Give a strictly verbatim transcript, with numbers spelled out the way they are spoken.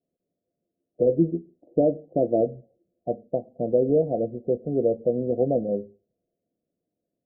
David Clav-Savage appartient d'ailleurs à l'association de la famille romanoise.